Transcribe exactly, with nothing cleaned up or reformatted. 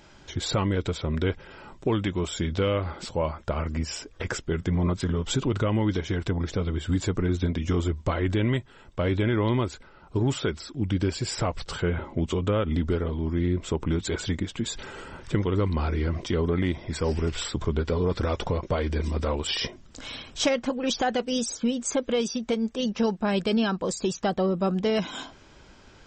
სამი ათასამდე პოლიტიკოსი და სხვა დარგის ექსპერტი მონაწილეობს. სიტყვით გამოვიდა შეერთებული შტატების ვიცე-პრეზიდენტი ჯოზეფ ბაიდენი, ბაიდენი, რომელმაც რუსეთს უდიდესი საფრთხე უწოდა ლიბერალური მსოფლიო წესრიგისთვის. ჩემი კოლეგა მარია ჭიაურელი ისაუბრებს უფრო დეტალურად რა თქვა ბაიდენმა დავოსში. შეერთებული შტატების ვიცე-პრეზიდენტი ჯო ბაიდენი ამ პოსტის დატოვებამდე